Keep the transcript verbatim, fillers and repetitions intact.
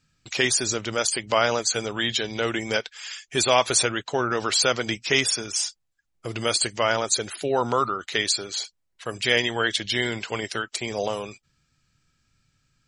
cases of domestic violence in the region, noting that his office had recorded over seventy cases of domestic violence and four murder cases from January to June twenty thirteen alone.